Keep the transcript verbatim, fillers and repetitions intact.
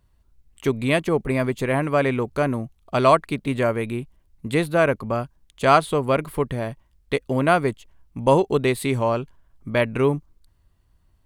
ਝੁੱਗੀਆਂ ਝੋਂਪੜੀਆਂ ਵਿੱਚ ਰਹਿਣ ਵਾਲੇ ਲੋਕਾਂ ਨੂੰ ਅਲਾਟ ਕੀਤੀ ਜਾਵੇਗੀ, ਜਿਸ ਦਾ ਰਕਬਾ ਚਾਰ ਸੌ ਵਰਗ ਫੁੱਟ ਹੈ ਤੇ ਉਨ੍ਹਾਂ ਵਿੱਚ ਬਹੁ ਉਦੇਸੀ ਹਾਲ, ਬੈੱਡਰੂਮ